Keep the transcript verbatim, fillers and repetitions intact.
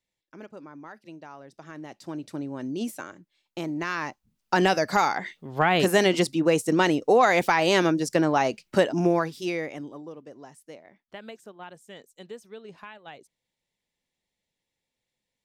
I'm going to put my marketing dollars behind that twenty twenty-one Nissan and not another car. Right. Because then it'd just be wasted money. Or if I am, I'm just going to like put more here and a little bit less there. That makes a lot of sense. And this really highlights